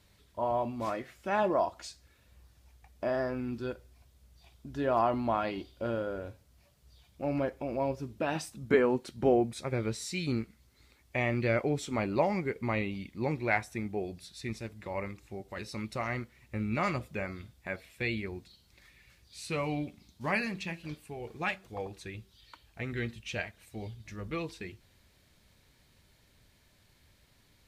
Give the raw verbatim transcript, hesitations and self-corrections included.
are my Ferox, and uh, they are my uh, one of my one of the best built bulbs I've ever seen, and uh, also my long my long-lasting bulbs since I've got them for quite some time, and none of them have failed. So rather than checking for light quality, I'm going to check for durability.